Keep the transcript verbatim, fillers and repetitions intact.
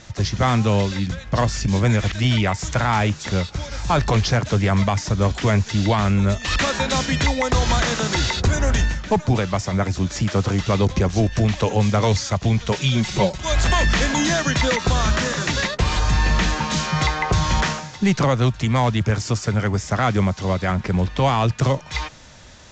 partecipando il prossimo venerdì a Strike al concerto di Ambassador ventuno. Oppure basta andare sul sito w w w punto ondarossa punto info. Lì trovate tutti i modi per sostenere questa radio, ma trovate anche molto altro.